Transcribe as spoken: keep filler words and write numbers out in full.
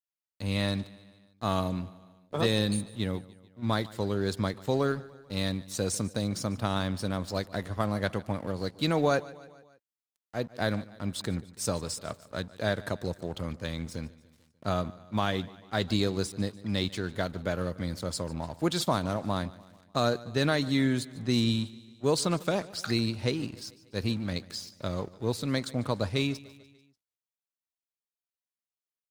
And um, Uh-huh. then, you know, Mike Fuller is Mike Fuller and says some things sometimes. And I was like, I finally got to a point where I was like, you know what? I, I don't, I'm just going to sell this stuff. I, I had a couple of full tone things, and um, my idealist n- nature got the better of me. And so I sold them off, which is fine. I don't mind. Uh, then I used the Wilson Effects, the haze that he makes. Uh, Wilson makes one called the Haze.